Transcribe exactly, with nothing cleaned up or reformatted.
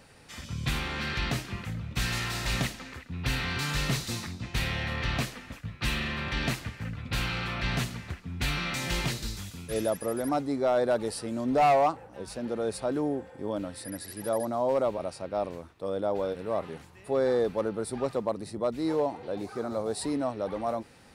La problemática era que se inundaba el centro de salud y bueno, se necesitaba una obra para sacar todo el agua del barrio. Fue por el presupuesto participativo, la eligieron los vecinos, la tomaron.